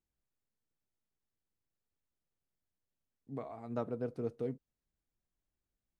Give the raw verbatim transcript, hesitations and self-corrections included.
Bah, anda a aprendértelo estoy.